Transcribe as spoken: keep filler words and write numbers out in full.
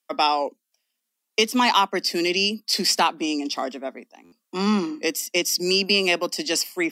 about, it's my opportunity to stop being in charge of everything. Mm. It's it's me being able to just free